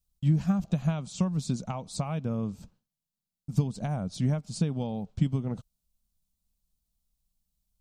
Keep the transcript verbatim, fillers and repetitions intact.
you have to have services outside of those ads. So you have to say, well, people are going to